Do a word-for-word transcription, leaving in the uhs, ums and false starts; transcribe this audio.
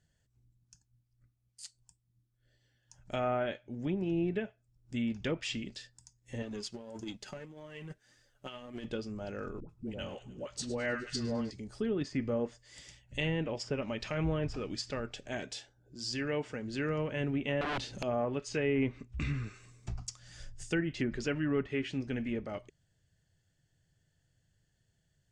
Uh, we need the dope sheet and as well the timeline. Um, it doesn't matter, you know, what, wherever as long as you can clearly see both. And I'll set up my timeline so that we start at zero, frame zero, and we end, uh, let's say, thirty-two, because every rotation is going to be about